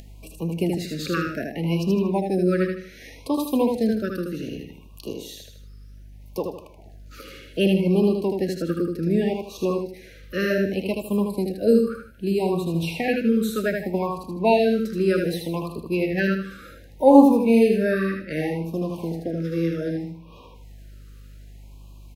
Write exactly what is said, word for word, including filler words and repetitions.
Want het kind is gaan slapen en hij is niet meer wakker geworden tot vanochtend kwart over zeven. Dus, top. Enige minder top is dat ik ook de muur heb gesloopt. Um, ik heb vanochtend ook Liam zijn scheidmonster weggebracht, want Liam is vannacht ook weer gaan overgeven. En vanochtend kwam er weer een